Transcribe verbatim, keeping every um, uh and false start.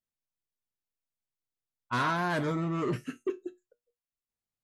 Ah, no, no, no.